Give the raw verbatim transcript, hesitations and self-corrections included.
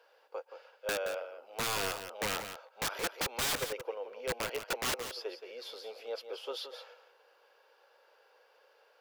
uma, uma, uma retomada da economia, uma retomada dos serviços, enfim, as pessoas